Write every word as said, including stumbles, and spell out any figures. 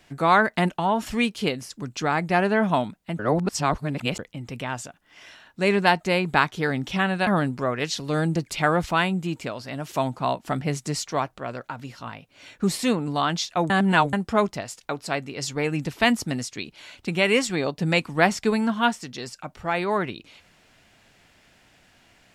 Gar and all three kids were dragged out of their home and into Gaza. Later that day, back here in Canada, Aaron Brodich learned the terrifying details in a phone call from his distraught brother Avichai, who soon launched a one protest outside the Israeli Defense Ministry to get Israel to make rescuing the hostages a priority.